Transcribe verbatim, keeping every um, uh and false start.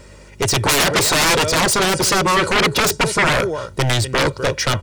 It's a great episode. It's also an episode we recorded just before the news broke that Trump